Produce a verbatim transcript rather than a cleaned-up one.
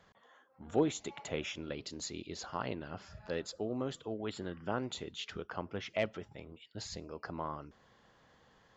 Voice dictation latency is high enough that it's almost always an advantage to accomplish everything in a single command.